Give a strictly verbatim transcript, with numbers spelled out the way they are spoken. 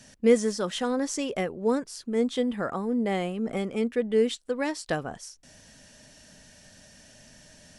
Missus O'Shaughnessy at once mentioned her own name and introduced the rest of us.